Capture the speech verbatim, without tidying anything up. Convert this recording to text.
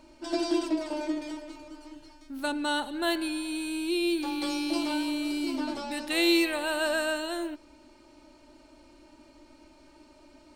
ومأمني بغيره